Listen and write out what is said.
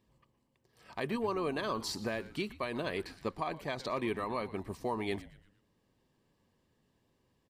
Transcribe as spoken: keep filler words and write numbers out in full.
I do want to announce that Geek by Night, the podcast audio drama I've been performing in